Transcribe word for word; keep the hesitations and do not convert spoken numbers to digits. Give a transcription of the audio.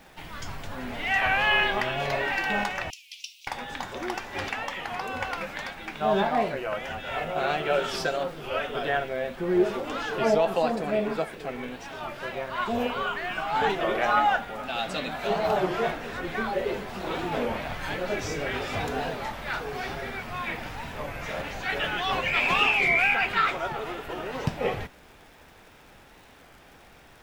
No, no, uh, he goes sent off. We're down there. He's off for like twenty. He's off for twenty minutes. Nah, it's only film.